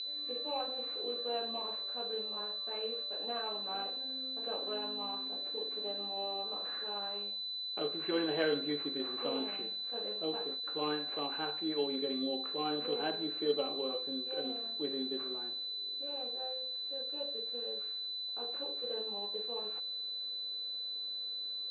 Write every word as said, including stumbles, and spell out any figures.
Before I used to always wear a mask covering my face, but now like I don't wear a mask. I talk to them more. I'm not shy. Oh, because you're in the hair and beauty business, aren't yeah, you? So okay. Clients are happy, or you're getting more clients, yeah. or how do you feel about work and, yeah. and with Invisalign? Yeah, they feel good because I talk to them more before I